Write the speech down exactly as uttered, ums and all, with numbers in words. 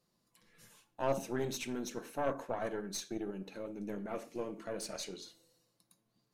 All three instruments were far quieter and sweeter in tone than their mouth-blown predecessors.